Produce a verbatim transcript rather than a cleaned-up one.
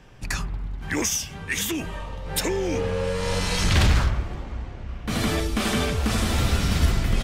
いいか。よし、行くぞ。と